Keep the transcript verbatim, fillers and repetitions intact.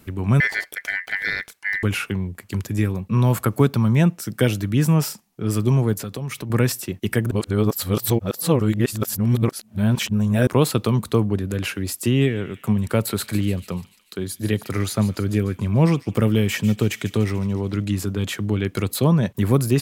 либо менеджер большим каким-то делом. Но в какой-то момент каждый бизнес задумывается о том, чтобы расти. И когда вопрос о том, кто будет дальше вести коммуникацию с клиентом. То есть директор уже сам этого делать не может, управляющий на точке тоже у него другие задачи более операционные. И вот здесь